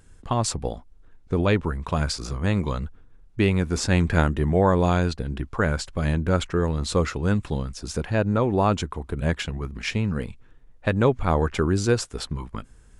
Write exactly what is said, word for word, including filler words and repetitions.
possible, the laboring classes of England, being at the same time demoralized and depressed by industrial and social influences that had no logical connection with machinery, had no power to resist this movement.